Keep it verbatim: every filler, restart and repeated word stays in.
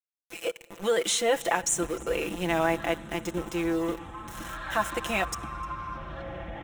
It, will it shift? Absolutely. You know, I, I, I didn't do half the camps